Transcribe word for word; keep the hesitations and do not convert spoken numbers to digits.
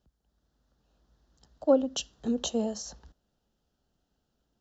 колледж мчс